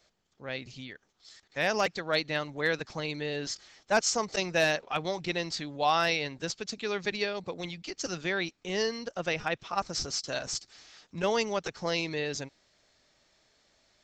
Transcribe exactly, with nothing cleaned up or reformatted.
right here. Okay, I like to write down where the claim is. That's something that I won't get into why in this particular video, but when you get to the very end of a hypothesis test, knowing what the claim is and